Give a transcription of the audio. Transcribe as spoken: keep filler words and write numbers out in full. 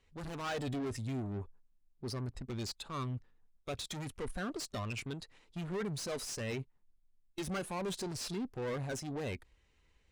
"What have I to do with you?" was on the tip of his tongue, but to his profound astonishment he heard himself say, "Is my father still asleep, or has he waked?"